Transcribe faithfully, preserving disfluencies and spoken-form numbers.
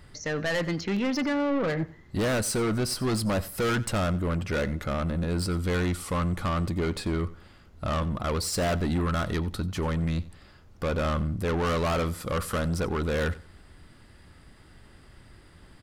So better than two years ago, or? Yeah, so this was my third time going to Dragon Con, and it is a very fun con to go to. Um, I was sad that you were not able to join me, but um, there were a lot of our friends that were there.